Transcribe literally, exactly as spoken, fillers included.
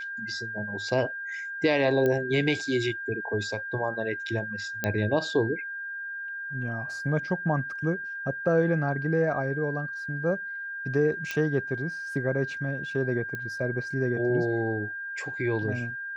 gibisinden olsa. Diğer yerlerden yemek yiyecekleri koysak dumandan etkilenmesinler diye nasıl olur? Ya aslında çok mantıklı. Hatta öyle nargileye ayrı olan kısımda bir de bir şey getiririz. Sigara içme şeyi de getiririz. Serbestliği de getiririz. Oo, çok iyi olur. Aynen.